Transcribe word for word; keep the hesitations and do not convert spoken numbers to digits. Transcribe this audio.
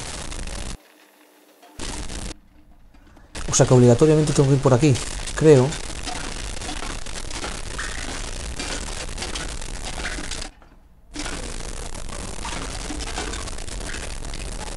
O sea que obligatoriamente tengo que ir por aquí, creo.